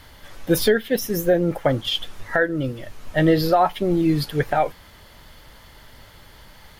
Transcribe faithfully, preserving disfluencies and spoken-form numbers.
The surface is then quenched, hardening it, and is often used without